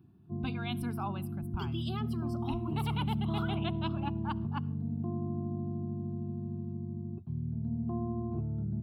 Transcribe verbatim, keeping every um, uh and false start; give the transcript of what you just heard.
But your answer is always Chris Pine. But the answer is always Chris Pine.